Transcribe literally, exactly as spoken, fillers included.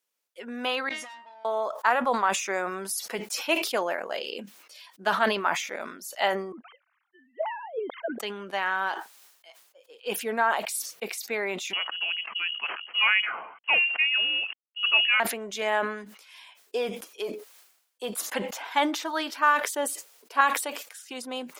may resemble edible mushrooms, particularly the honey mushrooms, and something that if you're not ex- experienced, laughing Jim, it it it's potentially toxic. Toxic, excuse me,